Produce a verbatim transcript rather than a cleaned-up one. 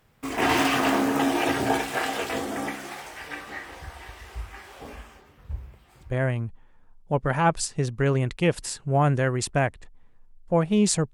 Bearing, or perhaps his brilliant gifts, won their respect, for he surpassed